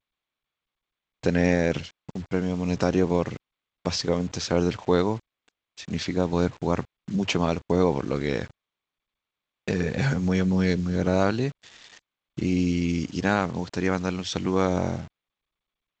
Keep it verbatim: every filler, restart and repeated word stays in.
tener un premio monetario por básicamente saber del juego significa poder jugar mucho más al juego, por lo que eh, es muy, muy, muy agradable. Y, y nada, me gustaría mandarle un saludo a,